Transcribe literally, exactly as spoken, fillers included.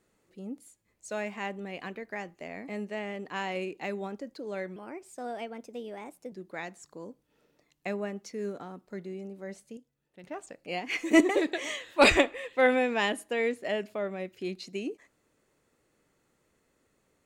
Philippines. So I had my undergrad there, and then I, I wanted to learn more. So I went to the U S to do grad school. I went to uh, Purdue University. Fantastic. Yeah. for for my master's and for my PhD.